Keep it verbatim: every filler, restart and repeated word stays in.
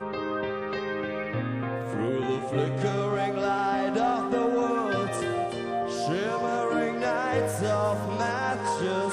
Through the flickering light of the woods, shimmering nights of matches